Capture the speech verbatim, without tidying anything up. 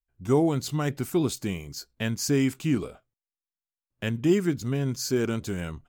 Go and smite the Philistines, and save Keilah. And David's men said unto him,